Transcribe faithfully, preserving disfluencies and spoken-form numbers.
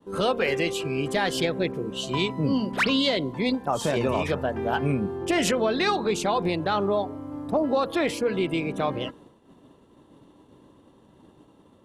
河北的曲艺家协会主席，嗯，崔彦军写的一个本子，嗯，这是我六个小品当中通过最顺利的一个小品。